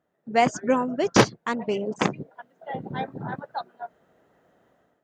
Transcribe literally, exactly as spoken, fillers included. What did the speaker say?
West Bromwich and Wales.